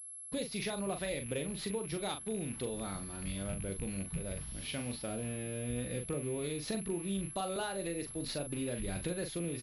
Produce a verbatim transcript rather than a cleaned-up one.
Questi hanno la febbre, non si può giocare, appunto. Mamma mia, vabbè, comunque dai, lasciamo stare. È proprio è sempre un rimpallare le responsabilità agli altri. Adesso noi